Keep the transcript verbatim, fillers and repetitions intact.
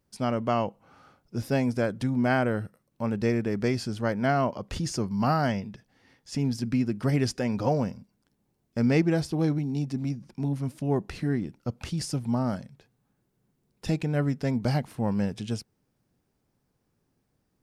It's not about the things that do matter on a day-to-day basis. Right now, a peace of mind seems to be the greatest thing going. And maybe that's the way we need to be moving forward, period. A peace of mind. Taking everything back for a minute to just